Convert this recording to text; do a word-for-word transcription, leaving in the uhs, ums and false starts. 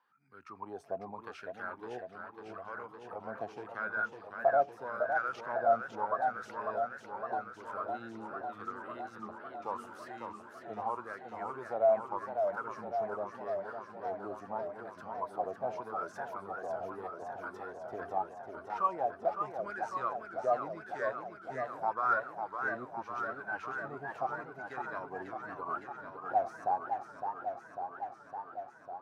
جمهوری اسلامی منتشر کرده اونها رو منتشر کردن، فقط تلاش کردن لغات مثل بمبگذاری، تروریسم، جاسوسی اینها رو در گیاه بذارن تا مخاطبشون نشون بدن که لزوما اتهام ثابت نشده و صرفا ادعاهای تهران. شاید احتمال زیاد دلیلی که این خبر خیلی پوشش داده نشد اینه که خبر دیگری درباره ایران در سر